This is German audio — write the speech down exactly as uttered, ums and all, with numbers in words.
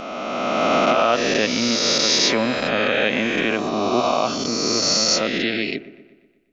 Initiation, entweder hoch,